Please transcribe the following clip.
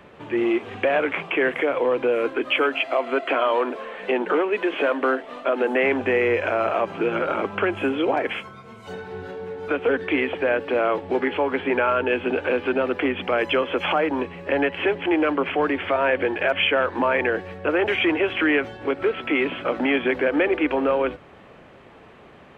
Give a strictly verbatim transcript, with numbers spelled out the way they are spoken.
The Badekirke, or the, the church of the town, in early December on the name day uh, of the uh, prince's wife. The third piece that uh, we'll be focusing on is, an, is another piece by Joseph Haydn, and it's Symphony Number forty-five in F sharp minor. Now, the interesting history of with this piece of music that many people know is